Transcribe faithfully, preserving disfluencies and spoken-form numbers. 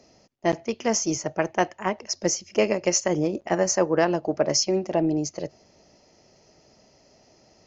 L'article sis, apartat hac, especifica que aquesta llei ha d'assegurar la cooperació interadministrativa.